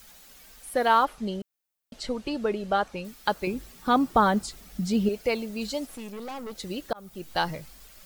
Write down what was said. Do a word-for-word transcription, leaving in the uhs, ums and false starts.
ਸਰਾਫ਼ ਨੇ ਛੋਟੀ ਬੜੀ ਬਾਤੇਂ ਅਤੇ ਹਮ ਪਾਂਚ ਜਿਹੇ ਟੈਲੀਵਿਜ਼ਨ ਸੀਰੀਅਲਾਂ ਵਿੱਚ ਵੀ ਕੰਮ ਕੀਤਾ ਹੈ।